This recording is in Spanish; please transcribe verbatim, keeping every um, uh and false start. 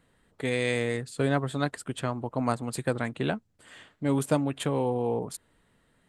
que soy una persona que escucha un poco más música tranquila. Me gusta mucho